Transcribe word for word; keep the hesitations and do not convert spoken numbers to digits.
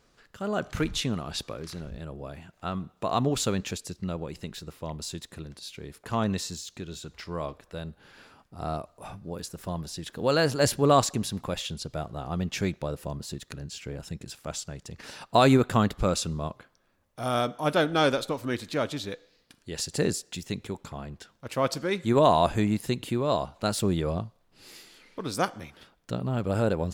Kind of like preaching on it, I suppose, in a, in a way. Um, but I'm also interested to know what he thinks of the pharmaceutical industry. If kindness is as good as a drug, then uh, what is the pharmaceutical? Well, let's, let's we'll ask him some questions about that. I'm intrigued by the pharmaceutical industry. I think it's fascinating. Are you a kind person, Mark? Um, I don't know. That's not for me to judge, is it? Yes, it is. Do you think you're kind? I try to be. You are who you think you are. That's all you are. What does that mean? Don't know, but I heard it once.